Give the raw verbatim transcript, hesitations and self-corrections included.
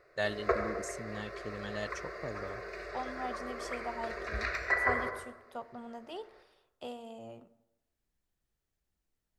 Derle ilgili isimler, kelimeler çok fazla var. Onun haricinde bir şey daha ekleyeyim. Sadece Türk toplumunda değil, ee,